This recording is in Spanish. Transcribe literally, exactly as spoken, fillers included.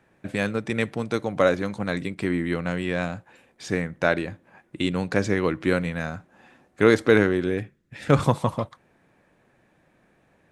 Al final no tiene punto de comparación con alguien que vivió una vida sedentaria y nunca se golpeó ni nada. Creo que es preferible.